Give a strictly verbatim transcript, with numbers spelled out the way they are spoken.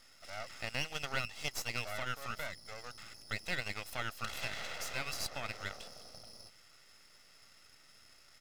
Yep. And then when the round hits, they go fire, fire for effect. effect. Over. Right there, they go fire for effect. So that was the spawning round.